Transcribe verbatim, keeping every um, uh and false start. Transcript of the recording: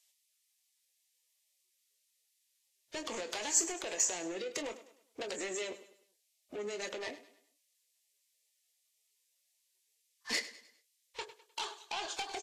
なんかほらガラスだからさ、濡れてもなんか全然問題なくない？